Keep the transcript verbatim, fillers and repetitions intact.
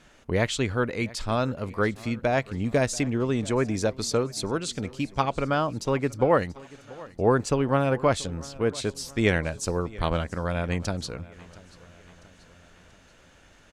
We actually heard a ton of great feedback, and you guys seem to really enjoy these episodes, so we're just going to keep popping them out until it gets boring, or until we run out of questions, which it's the internet, so we're probably not going to run out anytime soon.